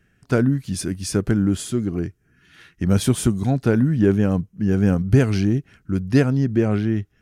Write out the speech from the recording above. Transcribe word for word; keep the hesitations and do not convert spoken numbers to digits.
talus qui, qui s'appelle le Segré. Et bien sur ce grand talus, il y avait un, il y avait un berger, le dernier berger